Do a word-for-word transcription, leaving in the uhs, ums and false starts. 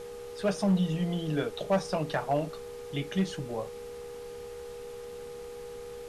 soixante-dix-huit mille trois cent quarante Les Clés-sous-Bois